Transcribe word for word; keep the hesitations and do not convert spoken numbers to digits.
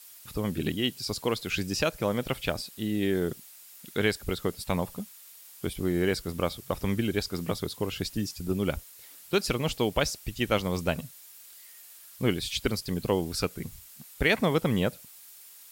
автомобиля, едете со скоростью шестьдесят километров в час, и резко происходит остановка, то есть вы резко сбрасываете, автомобиль резко сбрасывает скорость с шестидесяти до нуля, то это все равно, что упасть с пятиэтажного здания. Ну или с четырнадцатиметровой высоты. Приятного в этом нет.